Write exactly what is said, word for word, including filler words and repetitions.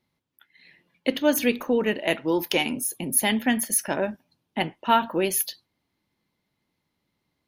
It was recorded at Wolfgang's in San Francisco and Park West.